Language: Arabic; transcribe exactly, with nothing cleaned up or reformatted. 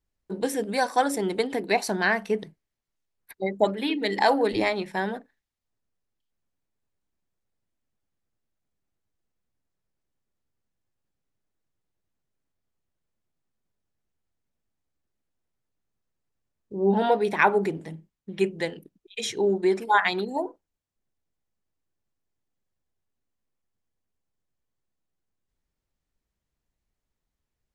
تتبسط بيها خالص ان بنتك بيحصل معاها كده. طب ليه من الاول يعني، فاهمه؟ وهما بيتعبوا جدا جدا، بيشقوا وبيطلع عينيهم.